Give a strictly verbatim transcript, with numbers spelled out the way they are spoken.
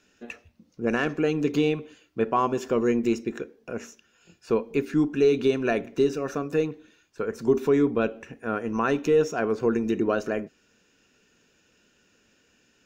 when I'm playing the game, my palm is covering these speakers. So if you play a game like this or something, so it's good for you, but uh, in my case, I was holding the device like